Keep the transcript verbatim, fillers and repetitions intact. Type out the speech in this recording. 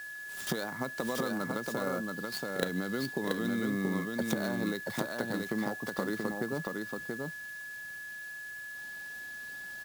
حتى بره المدرسه المدرسه ما بينكم وما بين في اهلك، حتى كان في مواقف طريفه كده طريفه كده